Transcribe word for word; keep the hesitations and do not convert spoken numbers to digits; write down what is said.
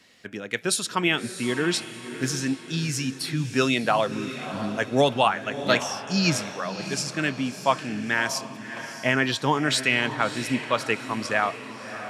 It'd be like, if this was coming out in theaters, this is an easy two billion dollar movie, mm-hmm. like worldwide, like yes. like easy, bro. Like this is gonna be fucking massive. And I just don't understand how Disney Plus Day comes out